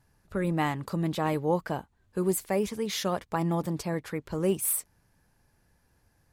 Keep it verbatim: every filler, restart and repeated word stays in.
man Kumanjayi Walker, who was fatally shot by Northern Territory Police.